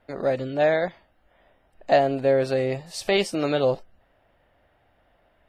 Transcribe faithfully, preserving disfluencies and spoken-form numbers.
right in there, and there's a space in the middle.